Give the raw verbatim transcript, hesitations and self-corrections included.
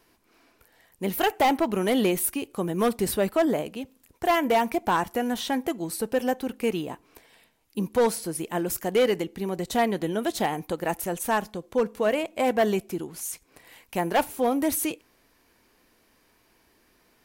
Nel frattempo Brunelleschi, come molti suoi colleghi, prende anche parte al nascente gusto per la turcheria, impostosi allo scadere del primo decennio del Novecento grazie al sarto Paul Poiret e ai balletti russi, che andrà a fondersi